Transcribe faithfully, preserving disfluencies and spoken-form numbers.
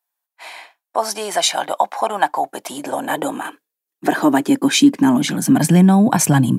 Později zašel do obchodu nakoupit jídlo na doma. Vrchovatě košík naložil zmrzlinou a slaným